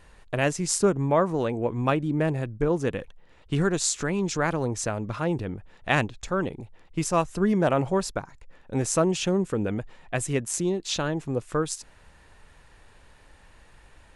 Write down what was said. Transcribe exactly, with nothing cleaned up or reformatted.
and as he stood marveling what mighty men had builded it, he heard a strange rattling sound behind him, and, turning, he saw three men on horseback, and the sun shone from them as he had seen it shine from the first.